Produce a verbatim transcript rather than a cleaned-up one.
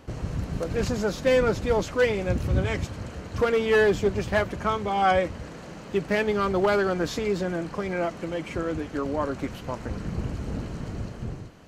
But this is a stainless steel screen, and for the next twenty years you'll just have to come by, depending on the weather and the season, and clean it up to make sure that your water keeps pumping.